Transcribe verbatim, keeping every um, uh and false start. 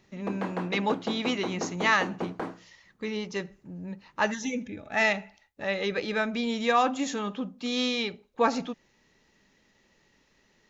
mm, nei motivi degli insegnanti. Quindi, cioè, mm, ad esempio, eh, eh, i, i bambini di oggi sono tutti, quasi tutti